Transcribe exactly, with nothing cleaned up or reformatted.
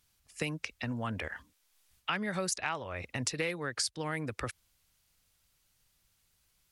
think, and wonder. I'm your host, Alloy, and today we're exploring the prof-